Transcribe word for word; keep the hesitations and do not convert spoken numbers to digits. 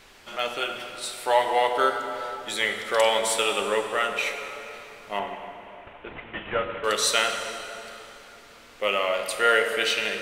Method is frog walker, using a crawl instead of the rope wrench. Um, it can be just for ascent, but uh, it's very efficient.